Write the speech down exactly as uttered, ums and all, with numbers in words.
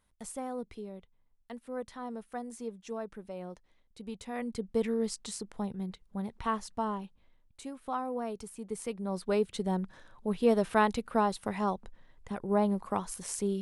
A sail appeared, and for a time a frenzy of joy prevailed, to be turned to bitterest disappointment when it passed by, too far away to see the signals waved to them or hear the frantic cries for help that rang across the sea.